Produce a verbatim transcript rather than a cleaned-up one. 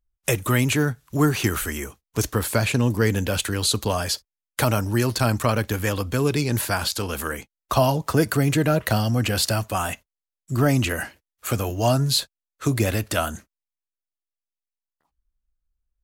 At Grainger, we're here for you with professional-grade industrial supplies. Count on real-time product availability and fast delivery. Call, click Grainger dot com, or just stop by. Grainger, for the ones who get it done.